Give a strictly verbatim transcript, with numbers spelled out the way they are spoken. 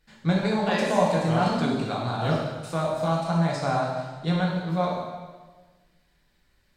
Men vi hoppar tillbaka till nattugglan här. Ja. För, för att han är så här, ja men vad,